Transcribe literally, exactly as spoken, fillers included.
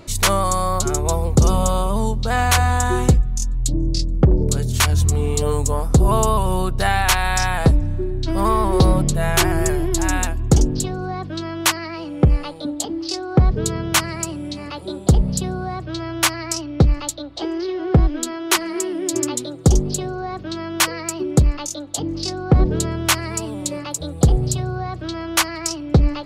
I won't go back, but trust me, you gon' hold that, hold that. Get you up my mind, I can get you up my mind, I can get you up my mind, I can get you up my mind, I can get you up my mind, I can get you up my mind, I can get you up my mind.